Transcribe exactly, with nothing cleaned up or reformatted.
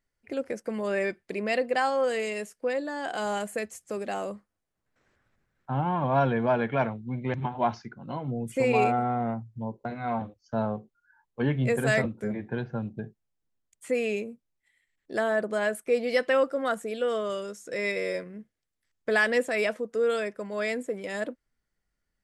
Creo que es como de primer grado de escuela a sexto grado. Ah, vale, vale, claro, un inglés más básico, ¿no? Mucho Sí, más, no tan avanzado. Oye, qué interesante, qué exacto. interesante. Sí, la verdad es que yo ya tengo como así los em, planes ahí a futuro de cómo voy a enseñar.